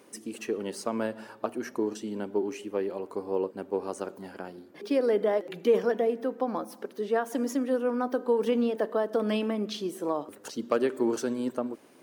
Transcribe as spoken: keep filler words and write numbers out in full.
či oni sami, ať už kouří, nebo užívají alkohol, nebo hazardně hrají. Ti lidé, kdy hledají tu pomoc, protože já si myslím, že zrovna to kouření je takové to nejmenší zlo. V případě kouření tam